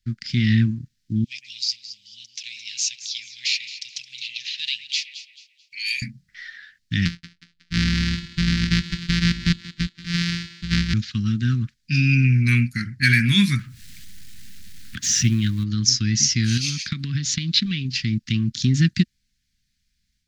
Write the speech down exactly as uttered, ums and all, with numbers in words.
porque é um igualzinho ao outro, e essa aqui eu achei totalmente diferente. É. Eu falar dela? Hum, não, cara. Ela é nova? Sim, ela lançou esse ano, acabou recentemente. Aí tem quinze episódios.